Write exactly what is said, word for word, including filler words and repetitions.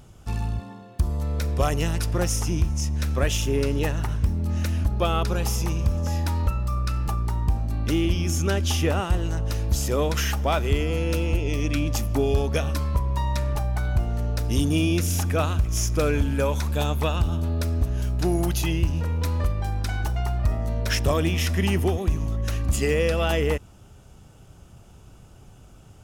Понять, простить, прощения попросить. И изначально все ж поверить в Бога и не искать столь легкого пути, что лишь кривою делает